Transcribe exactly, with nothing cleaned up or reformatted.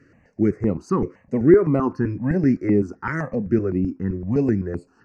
with him. So the real mountain really is our ability and willingness